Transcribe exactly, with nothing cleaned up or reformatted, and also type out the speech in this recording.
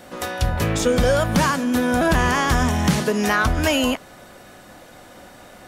So look right in her eye, but not me.